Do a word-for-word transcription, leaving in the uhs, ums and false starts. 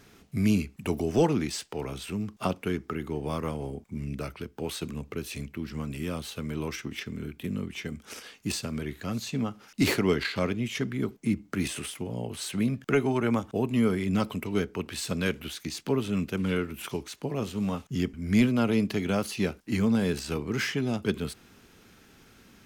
mi dogovorili sporazum, a to je pregovarao dakle posebno predsjednik Tuđman i ja sa Miloševićem i Milutinovićem i sa Amerikancima, i Hrvoje Šarinić je bio i prisustvovao svim pregovorima, odnio i nakon toga je potpisan Erdutski sporazum. Temelj Erdutskog sporazuma je mirna reintegracija i ona je završila petnaest